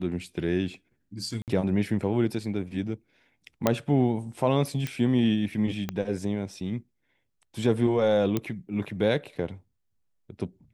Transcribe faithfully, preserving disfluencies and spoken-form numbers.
dois mil e vinte e três, Sim. que é um dos meus filmes favoritos, assim, da vida. Mas, tipo, falando, assim, de filme e filmes de desenho, assim, tu já viu é, Look, Look Back, cara? Eu tô